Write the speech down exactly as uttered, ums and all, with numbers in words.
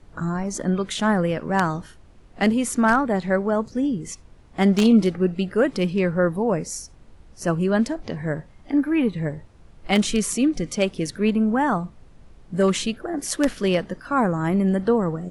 eyes and looked shyly at Ralph, and he smiled at her well pleased, and deemed it would be good to hear her voice. So he went up to her and greeted her, and she seemed to take his greeting well, though she glanced swiftly at the carline in the doorway.